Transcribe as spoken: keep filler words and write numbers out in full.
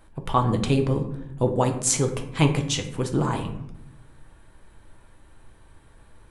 Upon the table, a white silk handkerchief was lying.